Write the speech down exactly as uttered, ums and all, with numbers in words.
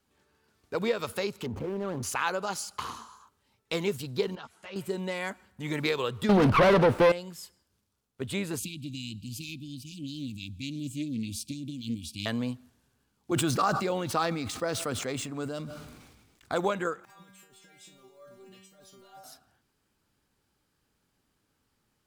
That we have a faith container inside of us. And if you get enough faith in there, you're going to be able to do incredible things. But Jesus said to the disciples, how long have I been with you and you still don't understand me? Which was not the only time he expressed frustration with them. I wonder how much frustration the Lord would express with us.